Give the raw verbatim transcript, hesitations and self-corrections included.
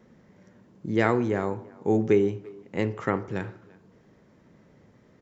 Llao Llao Obey and Crumpler